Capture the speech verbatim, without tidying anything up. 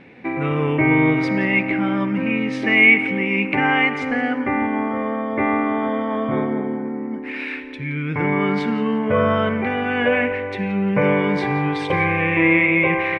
Though wolves may come, he safely guides them home. To those who wander, to those who stray,